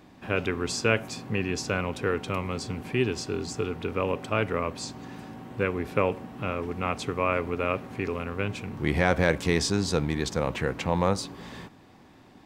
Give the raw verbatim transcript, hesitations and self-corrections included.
Had to resect mediastinal teratomas in fetuses that have developed hydrops that we felt uh, would not survive without fetal intervention. We have had cases of mediastinal teratomas